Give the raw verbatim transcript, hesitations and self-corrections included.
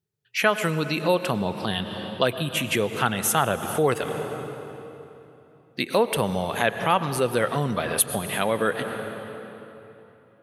sheltering with the Otomo clan like Ichijo Kanesada before them. The Otomo had problems of their own by this point, however,